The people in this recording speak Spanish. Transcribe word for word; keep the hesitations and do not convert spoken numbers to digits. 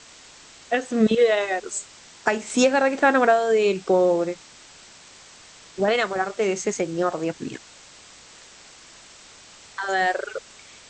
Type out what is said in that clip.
Smithers. Ay, sí, es verdad que estaba enamorado del pobre. Igual enamorarte de ese señor, Dios mío. A ver.